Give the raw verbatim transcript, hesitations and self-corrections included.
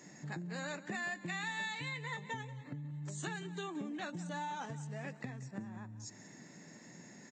ከብር ከቀይነታ ስንቱን ነፍስ አስለቀሳ